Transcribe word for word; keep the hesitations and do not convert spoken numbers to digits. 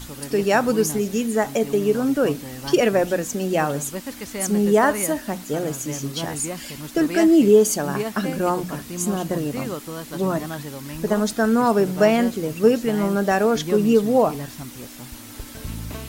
что я буду следить за этой ерундой. Первая бы рассмеялась. Смеяться хотелось и сейчас. Только не весело, а громко, с надрывом. Горько. Потому что новый Бентли выплюнул на дорожку его.